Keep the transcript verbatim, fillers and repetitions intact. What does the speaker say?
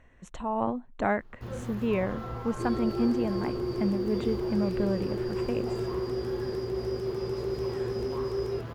He was tall, dark, severe, with something Indian-like in the rigid immobility of her face.